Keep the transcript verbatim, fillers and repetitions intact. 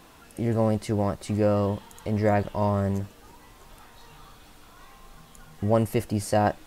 you're going to want to go and drag on one fifty sat